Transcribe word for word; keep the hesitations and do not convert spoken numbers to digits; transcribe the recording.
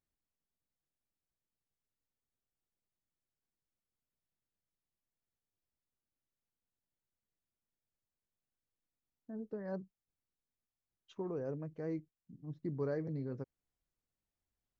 अरे तो यार छोड़ो यार, मैं क्या ही उसकी बुराई भी नहीं कर सकता।